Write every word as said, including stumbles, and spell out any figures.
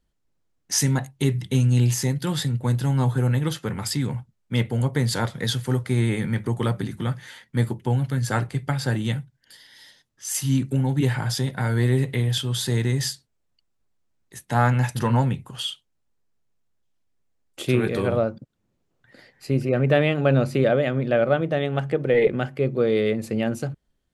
Se ma- ed- en el centro se encuentra un agujero negro supermasivo. Me pongo a pensar, eso fue lo que me provocó la película, me co- pongo a pensar qué pasaría si uno viajase a ver e- esos seres tan Ujú. astronómicos, Sí, sobre es todo. verdad. Sí, sí, a mí también, bueno, sí, a mí, a mí- la verdad a mí también más que, pre- más que eh, enseñanzas.